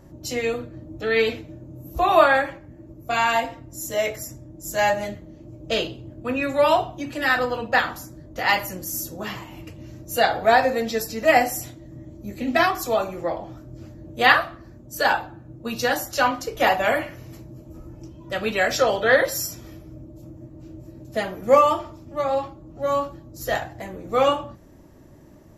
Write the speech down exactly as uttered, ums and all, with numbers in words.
two, three, four, five, six, seven, eight. When you roll, you can add a little bounce to add some swag. So rather than just do this, you can bounce while you roll. Yeah? So we just jump together, then we do our shoulders, then we roll, roll, roll, step, and we roll,